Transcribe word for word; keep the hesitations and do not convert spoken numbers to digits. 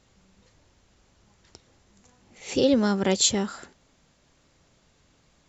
фильмы о врачах